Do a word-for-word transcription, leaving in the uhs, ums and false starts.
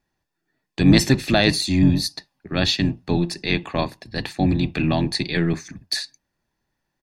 Domestic flights used Russian-built aircraft that formerly belonged to Aeroflot.